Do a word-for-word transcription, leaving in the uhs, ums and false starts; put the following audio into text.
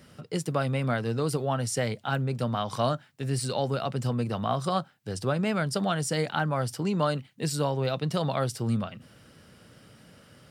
Istabai Meimar, there are those that want to say Ad Migdal Malcha, that this is all the way up until Migdal Malcha, Vestabai Meimar, and some want to say Ad Maras Talimain, this is all the way up until Maras Talimain.